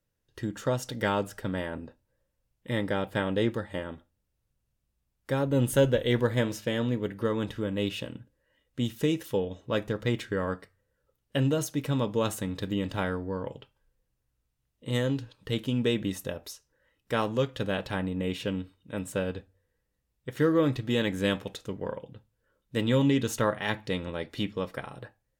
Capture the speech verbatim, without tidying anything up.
to trust God's command. And God found Abraham. God then said that Abraham's family would grow into a nation, be faithful like their patriarch, and thus become a blessing to the entire world. And, taking baby steps, God looked to that tiny nation and said, "If you're going to be an example to the world, then you'll need to start acting like people of God.